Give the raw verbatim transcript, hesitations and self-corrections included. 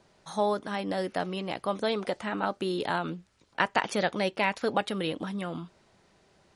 ហូតហើយនៅតែមានអ្នកគ្រប់គ្រងខ្ញុំគិតថាមកពីអត្តចរិតនៃការធ្វើបទចម្រៀងរបស់ខ្ញុំ